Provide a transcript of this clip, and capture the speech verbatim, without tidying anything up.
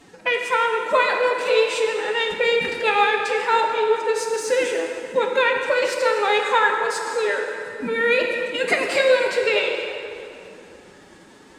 I found a quiet location and I begged God to help me with this decision. What God placed on my heart was clear. Mary, you can kill him today.